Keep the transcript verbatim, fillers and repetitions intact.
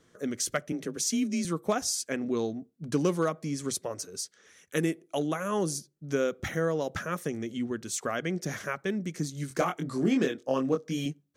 am expecting to receive these requests and will deliver up these responses. And it allows the parallel pathing that you were describing to happen because you've got agreement on what the